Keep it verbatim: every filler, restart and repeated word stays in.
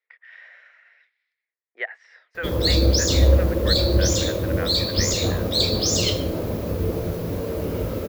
Yes. So, Nate, the season of the course assessment has been about innovation.